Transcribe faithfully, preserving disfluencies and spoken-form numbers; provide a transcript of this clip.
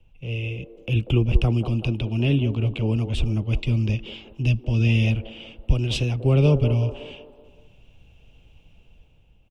Eh, el club está muy contento con él. Yo creo que bueno que es una cuestión de, de poder ponerse de acuerdo, pero